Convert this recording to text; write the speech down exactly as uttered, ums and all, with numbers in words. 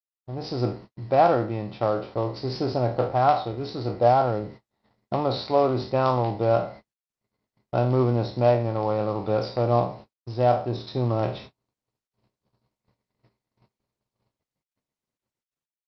And this is a battery being charged, folks. This isn't a capacitor. This is a battery. I'm going to slow this down a little bit. I'm moving this magnet away a little bit so I don't zap this too much.